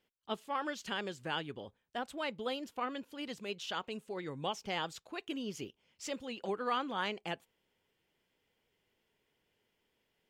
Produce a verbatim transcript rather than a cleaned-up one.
A farmer's time is valuable. That's why Blaine's Farm and Fleet has made shopping for your must-haves quick and easy. Simply order online at